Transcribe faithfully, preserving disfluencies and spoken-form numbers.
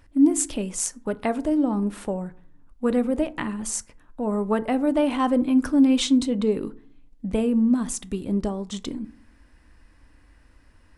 In this case, whatever they long for, whatever they ask, or whatever they have an inclination to do, they must be indulged in.